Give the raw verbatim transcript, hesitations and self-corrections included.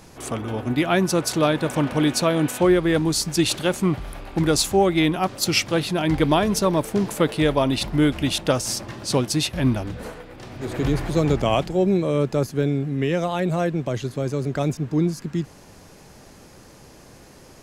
verloren. Die Einsatzleiter von Polizei und Feuerwehr mussten sich treffen, um das Vorgehen abzusprechen. Ein gemeinsamer Funkverkehr war nicht möglich. Das soll sich ändern. Es geht insbesondere darum, dass wenn mehrere Einheiten, beispielsweise aus dem ganzen Bundesgebiet,